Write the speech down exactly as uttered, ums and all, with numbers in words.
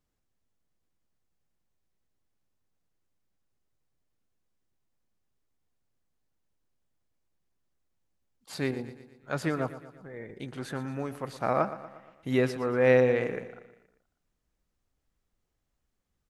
Sí, ha sido una eh, inclusión muy forzada y es volver.